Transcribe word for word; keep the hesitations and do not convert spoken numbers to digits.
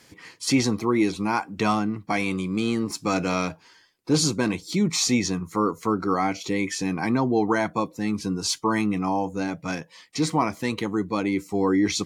Season three is not done by any means, but uh, this has been a huge season for, for Garage Takes, and I know we'll wrap up things in the spring and all of that, but just want to thank everybody for your support.